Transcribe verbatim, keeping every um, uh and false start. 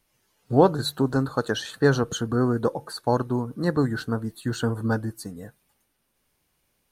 Młody student, chociaż świeżo przybyły do Oksfordu, nie był już nowicjuszem w medycynie.